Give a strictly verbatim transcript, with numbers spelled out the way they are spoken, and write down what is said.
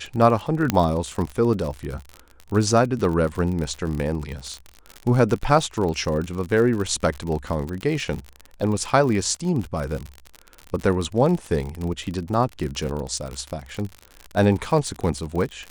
not a hundred miles from Philadelphia, resided the Reverend Mister Manlius, who had the pastoral charge of a very respectable congregation, and was highly esteemed by them. But there was one thing in which he did not give general satisfaction, and in consequence of which